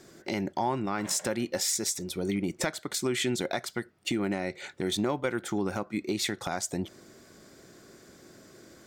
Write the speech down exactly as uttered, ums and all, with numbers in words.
and online study assistance. Whether you need textbook solutions or expert Q and A, there's no better tool to help you ace your class than